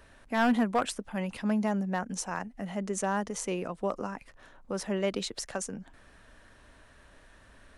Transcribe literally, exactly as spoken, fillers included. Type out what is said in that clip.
Gowran had watched the pony coming down the mountainside and had desired to see of what like was her ladyship's cousin.